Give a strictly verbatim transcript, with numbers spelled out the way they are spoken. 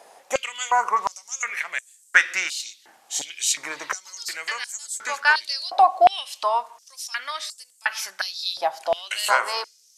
Και τρομερό κρούσματα. Μάλλον είχαμε πετύχει συγκριτικά με όλη την Ευρώπη. Θα σας πω κάτι, εγώ το ακούω αυτό. Προφανώς δεν υπάρχει συνταγή γι' αυτό. Δηλαδή,